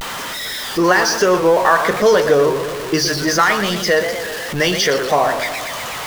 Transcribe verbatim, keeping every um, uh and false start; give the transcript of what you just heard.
The Lastovo Archipelago is a designated nature park.